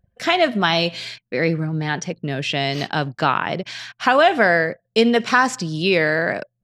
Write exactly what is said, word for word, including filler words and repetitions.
kind of my very romantic notion of God. However, in the past year,